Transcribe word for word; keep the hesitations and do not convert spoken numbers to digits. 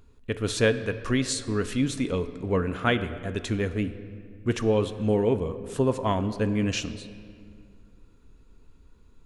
It was said that priests who refused the oath were in hiding at the Tuileries, which was, moreover, full of arms and munitions.